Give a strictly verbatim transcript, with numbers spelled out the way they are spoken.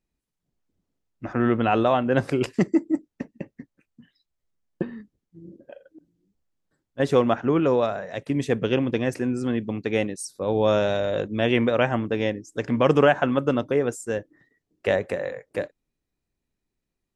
نحن اللي بنعلقه عندنا في ال... ماشي. هو المحلول هو اكيد مش هيبقى غير متجانس، لان لازم يبقى متجانس، فهو دماغي بقى رايحه على المتجانس، لكن برضه رايحه على الماده النقيه بس. ك ك ك